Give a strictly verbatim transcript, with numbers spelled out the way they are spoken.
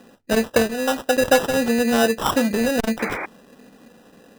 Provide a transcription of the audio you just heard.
Nós temos umas complicações na hora de subir, né?